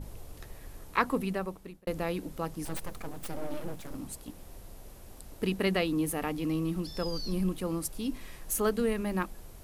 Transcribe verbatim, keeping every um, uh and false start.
Ako výdavok pri predaji uplatní zostatkovú cenu nehnuteľnosti? Pri predaji nezaradenej nehnuteľnosti sledujeme na